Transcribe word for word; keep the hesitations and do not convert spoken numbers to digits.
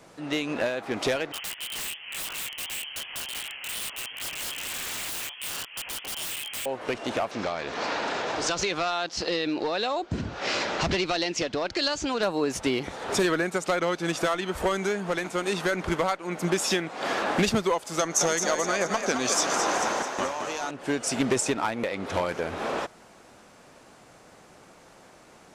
Dingen äh, für ein Charity. Oh, richtig affengeil. Du sagst, ihr wart im Urlaub. Habt ihr die Valencia dort gelassen oder wo ist die? Tja, die Valencia ist leider heute nicht da, liebe Freunde. Valencia und ich werden privat uns ein bisschen nicht mehr so oft zusammen zeigen, aber naja, das macht ja nichts. Florian fühlt sich ein bisschen eingeengt heute.